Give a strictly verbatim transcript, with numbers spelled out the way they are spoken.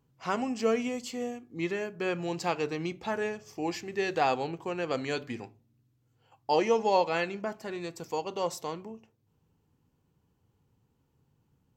همون جاییه که میره به منتقده میپره، فوش میده، دعوا میکنه و میاد بیرون. آیا واقعا این بدترین اتفاق داستان بود؟